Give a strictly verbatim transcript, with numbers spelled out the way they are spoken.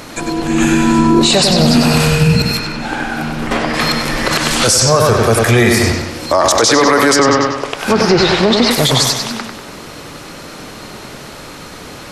Сейчас минуту. Осмотр подклеите. А, спасибо, профессор. Вот здесь, подождите, пожалуйста.